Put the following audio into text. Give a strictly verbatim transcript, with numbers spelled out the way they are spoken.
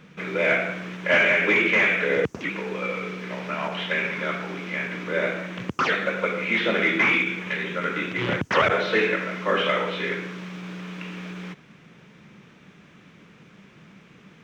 do that. And, and we can't, uh, people, uh, you know, now standing up, but we can't do that. But, but he's going to be beat, and he's going to be beat. I will see him. Of course I will see him.